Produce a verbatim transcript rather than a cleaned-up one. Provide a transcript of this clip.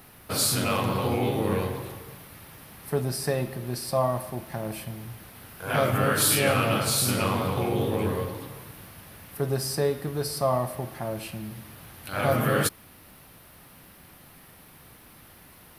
us and on the whole world. For the sake of this sorrowful passion, have mercy on us and on the whole world. For the sake of this sorrowful passion, have mercy.